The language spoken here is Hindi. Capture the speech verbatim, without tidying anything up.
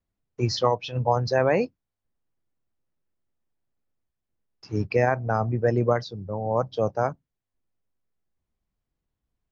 तीसरा ऑप्शन कौन सा है भाई? ठीक है यार, नाम भी पहली बार सुन रहा हूँ। और चौथा?